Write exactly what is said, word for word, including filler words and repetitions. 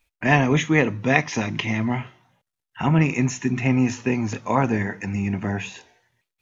Man, I wish we had a backside camera. How many instantaneous things are there in the universe?